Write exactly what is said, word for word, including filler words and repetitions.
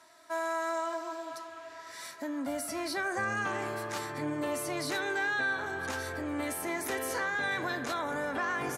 And this is your life, and this is your love, and this is the time we're gonna rise.